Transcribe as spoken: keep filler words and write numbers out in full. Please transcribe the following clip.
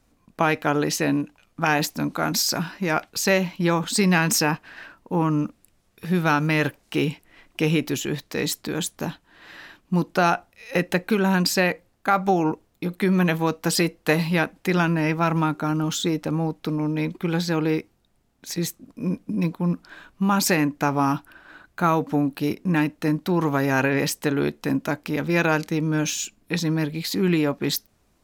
paikallisen väestön kanssa. Ja se jo sinänsä on hyvä merkki kehitysyhteistyöstä. Mutta että kyllähän se Kabul jo kymmenen vuotta sitten, ja tilanne ei varmaankaan ole siitä muuttunut, niin kyllä se oli siis niin kuin masentava kaupunki näiden turvajärjestelyiden takia. Vierailtiin myös esimerkiksi yliopistossa